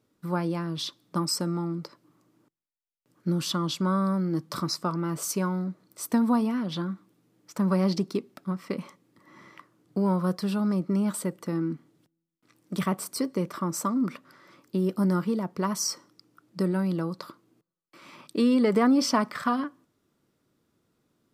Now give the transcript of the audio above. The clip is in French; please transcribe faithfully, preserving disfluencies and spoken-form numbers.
voyage dans ce monde. Nos changements, notre transformation, c'est un voyage, hein? C'est un voyage d'équipe, en fait, où on va toujours maintenir cette euh, gratitude d'être ensemble et honorer la place de l'un et l'autre. Et le dernier chakra,